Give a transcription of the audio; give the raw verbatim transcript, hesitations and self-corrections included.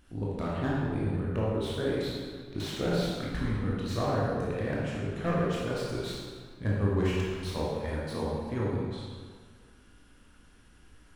looked unhappily in her daughter's face, distressed between her desire that Anne should encourage Festus and her wish to consult Anne's own feelings.